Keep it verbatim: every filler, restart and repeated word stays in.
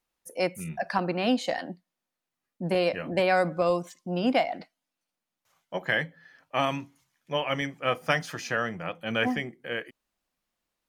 it's mm. a combination. They yeah. they are both needed. Okay. Um, well, I mean, uh, thanks for sharing that. And I yeah. think uh,